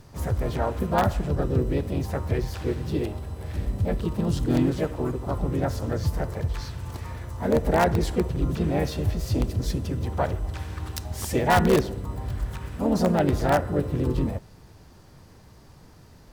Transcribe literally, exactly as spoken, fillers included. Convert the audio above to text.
Estratégia alto e baixo, o jogador B tem estratégia esquerda e direita. E aqui tem os ganhos de acordo com a combinação das estratégias. A letra A diz que o equilíbrio de Nash é eficiente no sentido de Pareto. Será mesmo? Vamos analisar o equilíbrio de Nash.